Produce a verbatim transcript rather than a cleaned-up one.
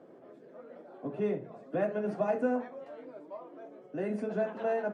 Okay, Batman ist weiter. Ladies and Gentlemen.